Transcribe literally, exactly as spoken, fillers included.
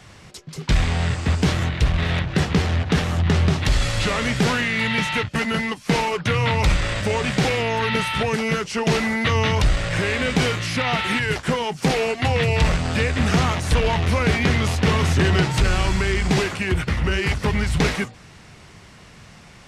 Johnny three and he's dipping in the four door. forty-four and it's pointing at your window. Ain't a good shot here, come for more. Getting hot, so I play in the stars. In a town made wicked, made from these wicked